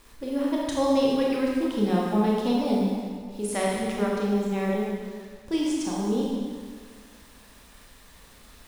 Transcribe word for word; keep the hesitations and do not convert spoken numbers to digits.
"But you haven't told me what you were thinking of when I came in," he said, interrupting his narrative. "Please tell me."